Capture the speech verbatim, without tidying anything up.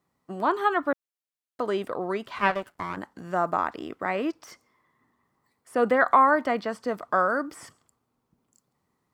one hundred percent believe wreak havoc on the body, right? So there are digestive herbs